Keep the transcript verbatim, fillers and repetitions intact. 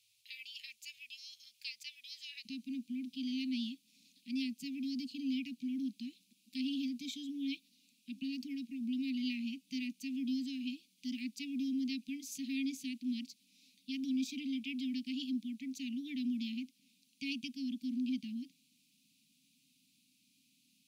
आणि आजचा व्हिडिओ कालचा व्हिडिओ जो आहे तो आपण अपलोड केलेला नाही आहे आणि आजचा व्हिडिओ देखील लेट अपलोड होतो आहे. काही हेल्थ इश्यूजमुळे आपल्याला थोडा प्रॉब्लेम आलेला आहे. तर आजचा व्हिडिओ जो आहे तर आजच्या व्हिडिओमध्ये आपण सहा आणि सात मार्च या दोन्हीशी रिलेटेड जेवढ्या काही इम्पॉर्टंट चालू घडामोडी आहेत त्या इथे कव्हर करून घेत आहोत.